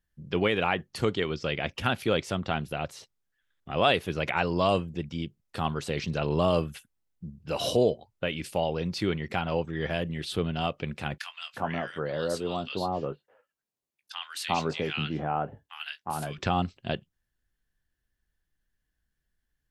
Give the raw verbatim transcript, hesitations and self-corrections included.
the way that I took it was like, I kind of feel like sometimes that's my life is like, I love the deep conversations. I love the hole that you fall into and you're kind of over your head and you're swimming up and kind of coming up, coming up for air every once in a while. Those conversations, conversations you had, you had on a, on a futon at